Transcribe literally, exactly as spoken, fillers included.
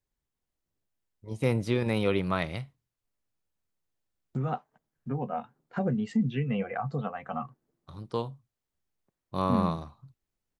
にせんじゅうねんより前？うわ、どうだ多分にせんじゅうねんより後じゃないかな。本当？うん。ああ。